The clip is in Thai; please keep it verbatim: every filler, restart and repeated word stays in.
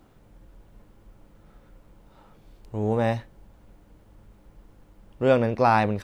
รู้ไหมเรื่องนั้นกลายมัน